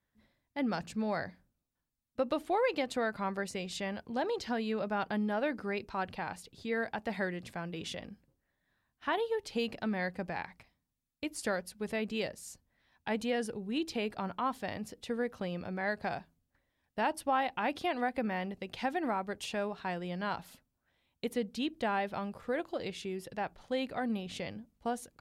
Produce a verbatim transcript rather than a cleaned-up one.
and much more. But before we get to our conversation, let me tell you about another great podcast here at the Heritage Foundation. How do you take America back? It starts with ideas. Ideas we take on offense to reclaim America. That's why I can't recommend The Kevin Roberts Show highly enough. It's a deep dive on critical issues that plague our nation, plus